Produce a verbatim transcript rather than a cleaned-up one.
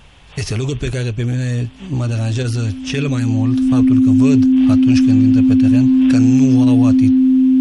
Este lucru pe care pe mine mă deranjează cel mai mult faptul că văd atunci când intră pe teren că nu au atitudine